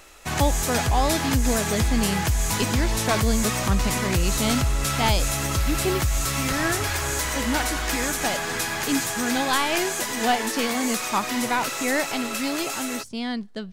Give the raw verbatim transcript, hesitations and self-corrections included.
Hope for all of you who are listening, if you're struggling with content creation, that you can hear, like not just hear, but internalize what Jalen is talking about here and really understand the